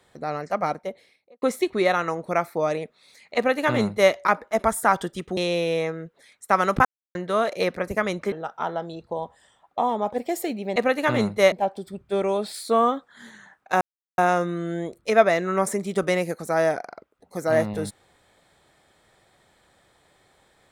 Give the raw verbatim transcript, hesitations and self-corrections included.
da un'altra parte e questi qui erano ancora fuori e Mm. praticamente ha- è passato tipo e stavano parlando e praticamente l- all'amico oh ma perché sei diventato e Mm. praticamente è diventato tutto rosso ehm, e vabbè non ho sentito bene che cosa, cosa ha detto Mm.